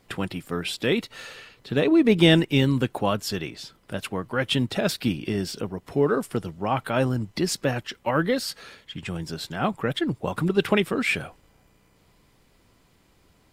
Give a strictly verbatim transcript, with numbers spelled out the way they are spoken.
twenty-first state. Today we begin in the Quad Cities. That's where Gretchen Teske is a reporter for the Rock Island Dispatch-Argus. She joins us now. Gretchen, welcome to the twenty-first show.